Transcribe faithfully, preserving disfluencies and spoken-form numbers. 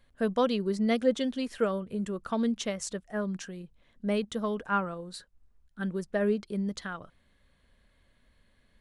Her body was negligently thrown into a common chest of elm tree, made to hold arrows, and was buried in the tower.